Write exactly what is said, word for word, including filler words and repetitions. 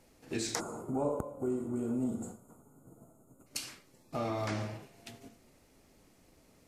is what we will need. Um,